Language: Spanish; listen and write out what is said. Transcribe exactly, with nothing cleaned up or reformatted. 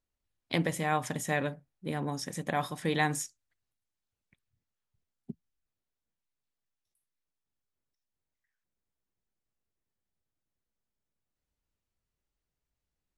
empecé a ofrecer, digamos, ese trabajo freelance.